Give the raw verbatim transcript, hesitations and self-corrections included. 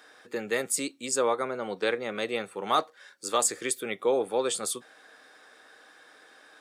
тенденции и залагаме на модерния медиен формат. С вас е Христо Николов, водещ на суд.